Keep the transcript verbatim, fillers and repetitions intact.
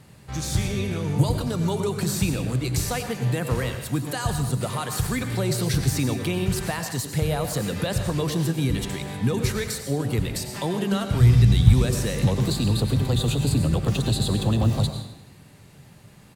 Casino. Welcome to Moto Casino, where the excitement never ends, with thousands of the hottest free-to-play social casino games, fastest payouts, and the best promotions in the industry. No tricks or gimmicks. Owned and operated in the U S A. Moto Casino is a free-to-play social casino. No purchase necessary. twenty-one plus.